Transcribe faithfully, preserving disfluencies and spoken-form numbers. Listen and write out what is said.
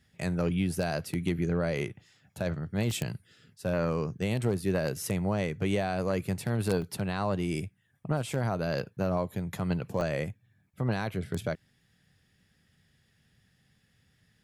and they'll use that to give you the right type of information. So the Androids do that the same way. But yeah, like in terms of tonality, I'm not sure how that, that all can come into play from an actor's perspective.